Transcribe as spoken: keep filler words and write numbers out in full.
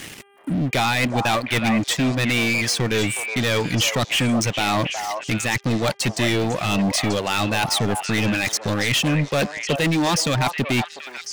guide without giving too many sort of, you know, instructions about exactly what to do um, to allow that sort of freedom and exploration. But, but then you also have to be